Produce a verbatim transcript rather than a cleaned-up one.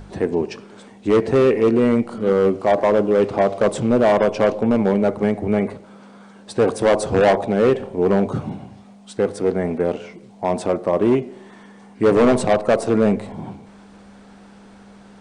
թե ոչ։ Եթե ելի ենք կատարելու այդ հատկացումները, առաջարկում եմ, օրինակ մենք ունենք ստեղծված հողակներ, որոնք ստեղծվել են դեռ անցյալ տարի, եւ որոնց հատկացրել ենք